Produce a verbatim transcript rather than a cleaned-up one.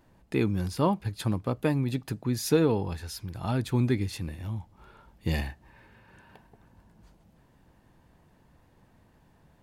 떼우면서 백천오빠 백뮤직 듣고 있어요 하셨습니다. 아, 좋은 데 계시네요. 예.